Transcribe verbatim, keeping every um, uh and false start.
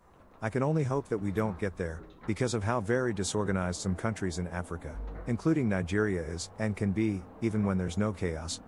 I can only hope that we don't get there, because of how very disorganized some countries in Africa, including Nigeria, is, and can be, even when there's no chaos.